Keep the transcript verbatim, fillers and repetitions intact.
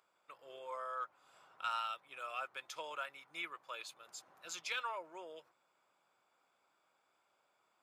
or, uh, you know, I've been told I need knee replacements. As a general rule,